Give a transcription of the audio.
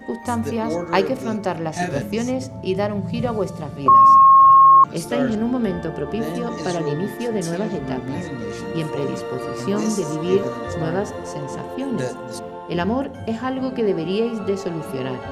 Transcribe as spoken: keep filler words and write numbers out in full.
circunstancias, hay que afrontar las situaciones y dar un giro a vuestras vidas. Estáis en un momento propicio para el inicio de nuevas etapas y en predisposición de vivir nuevas sensaciones. El amor es algo que deberíais de solucionar.